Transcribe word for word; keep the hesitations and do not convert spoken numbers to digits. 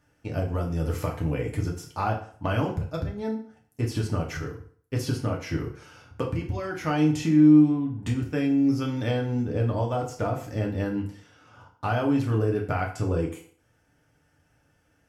I'd run the other fucking way, because it's I my own opinion. It's just not true. It's just not true. But people are trying to do things and and and all that stuff, and and I always relate it back to like